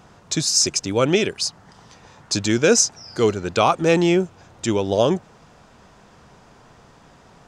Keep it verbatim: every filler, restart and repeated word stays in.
to sixty-one meters. To do this, go to the dot menu, do a long